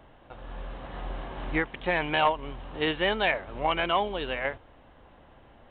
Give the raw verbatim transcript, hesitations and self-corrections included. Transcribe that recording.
your pretend Melton is in there, one and only there.